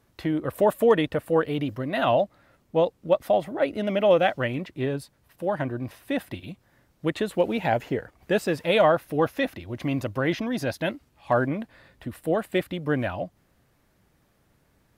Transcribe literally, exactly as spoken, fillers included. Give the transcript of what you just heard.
to, or four forty to four eighty Bresnel, well, what falls right in the middle of that range is four hundred fifty, which is what we have here. This is A R four fifty, which means abrasion resistant, hardened to four fifty Bresnel.